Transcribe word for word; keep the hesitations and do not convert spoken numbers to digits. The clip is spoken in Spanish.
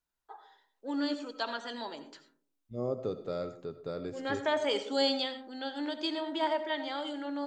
uno disfruta más el momento. No, total, total, es Uno que hasta se sueña, uno, uno tiene un viaje planeado y uno no